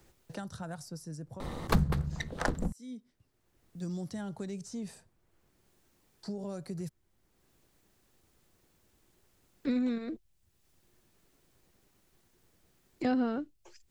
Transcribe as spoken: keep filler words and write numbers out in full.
Chacun traverse ses épreuves. Si de monter un collectif pour que des... Mm-hmm. Uh-huh.